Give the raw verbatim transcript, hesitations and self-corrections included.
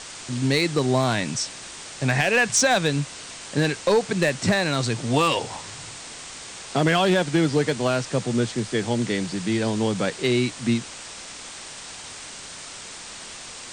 made the lines, and I had it at seven, and then it opened at ten, and I was like, whoa. I mean, all you have to do is look at the last couple of Michigan State home games. They beat Illinois by eight, beat